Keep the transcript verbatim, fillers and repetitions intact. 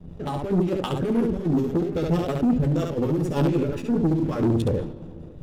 આપણને આક્રમણકારી લોકો તથા અતિ ઠંડા પવનો સામે રક્ષણ પૂરું પાડ્યું છે.